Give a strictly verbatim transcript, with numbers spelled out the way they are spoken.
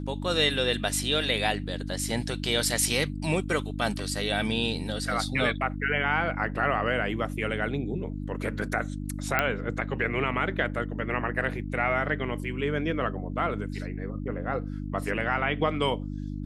Un poco de lo del vacío legal, ¿verdad? Siento que, o sea, sí es muy preocupante, o sea, yo a mí no sé. Vacío, no... vacío legal, ah, claro, a ver, hay vacío legal ninguno, porque te estás, ¿sabes? Estás copiando una marca, estás copiando una marca registrada, reconocible y vendiéndola como tal, es decir, ahí no hay vacío legal. Vacío legal hay cuando